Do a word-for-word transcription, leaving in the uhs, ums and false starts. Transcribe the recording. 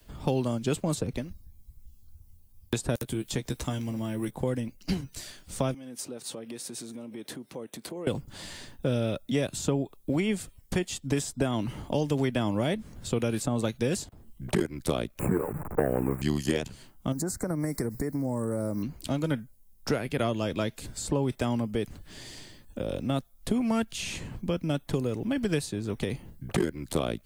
Hold on just one second. Just had to check the time on my recording. Five minutes left, so I guess this is going to be a two-part tutorial. Uh, yeah, so we've pitched this down, all the way down, right? So that it sounds like this. Didn't I kill all of you yet? I'm just going to make it a bit more, um, I'm going to drag it out, like, like slow it down a bit. Uh, not too much, but not too little. Maybe this is okay. Didn't I